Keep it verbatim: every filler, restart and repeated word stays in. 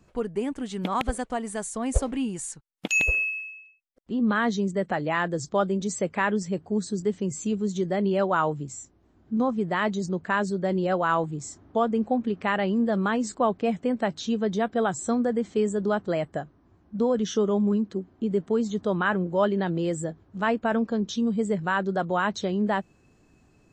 por dentro de novas atualizações sobre isso. Imagens detalhadas podem dissecar os recursos defensivos de Daniel Alves. Novidades no caso Daniel Alves podem complicar ainda mais qualquer tentativa de apelação da defesa do atleta. Dori chorou muito, e depois de tomar um gole na mesa, vai para um cantinho reservado da boate ainda.